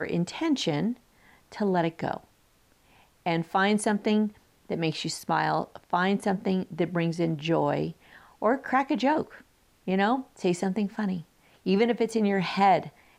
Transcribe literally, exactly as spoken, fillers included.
or intention to let it go and find something that makes you smile, find something that brings in joy, or crack a joke, you know, say something funny. Even if it's in your head